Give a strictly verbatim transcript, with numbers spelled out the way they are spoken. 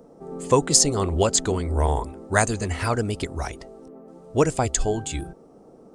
focusing on what's going wrong rather than how to make it right. What if I told you